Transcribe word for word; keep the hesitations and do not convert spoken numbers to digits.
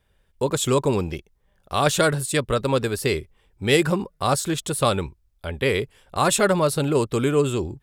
ఒక శ్లోకం ఉంది ఆషాఢస్య ప్రథమ దివసే మేఘం ఆశ్లిష్ట సానుమ్ అంటే ఆషాఢమాసంలో తొలిరోజు